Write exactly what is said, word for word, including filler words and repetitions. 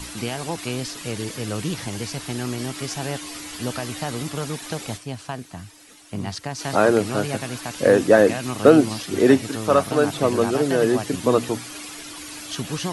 de algo que es el, el origen de ese fenómeno, que es haber localizado un producto que hacía falta en las casas, porque no había calefacción. Eh, yani ben elektrik tarafından hiç anlamıyorum ya, elektrik bana çok supuso